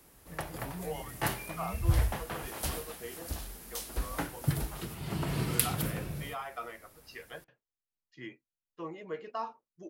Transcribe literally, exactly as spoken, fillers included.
Thì tôi nghĩ mấy cái tác vụ